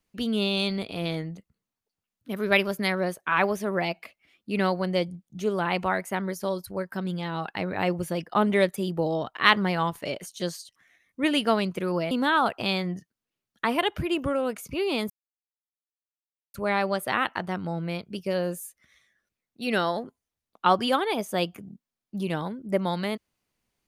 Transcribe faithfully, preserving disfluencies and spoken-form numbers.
being in, and everybody was nervous. I was a wreck. You know, when the July bar exam results were coming out, I, I was like under a table at my office, just really going through it. Came out, and I had a pretty brutal experience where I was at at that moment because, you know, I'll be honest, like, you know, the moment